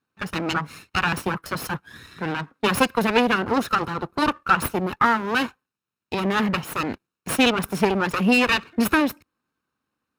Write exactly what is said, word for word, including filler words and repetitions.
semmoinen paras jaksossa. Kyllä. Ja sitten kun se vihdoin uskaltautui kurkkaa sinne alle ja nähdä sen silmästä silmään sen hiiren, niin sitä olisi